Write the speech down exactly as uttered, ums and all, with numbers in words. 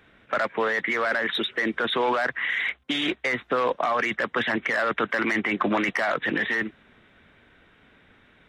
para poder llevar el sustento a su hogar, y esto ahorita pues han quedado totalmente incomunicados. En ese